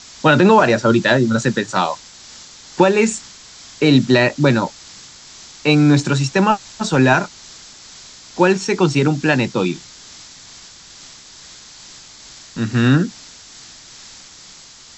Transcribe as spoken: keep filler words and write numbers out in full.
Bueno, tengo varias ahorita, ¿eh? Y me las he pensado. ¿Cuál es el pla- Bueno, en nuestro sistema solar, ¿cuál se considera un planetoide? Ujú.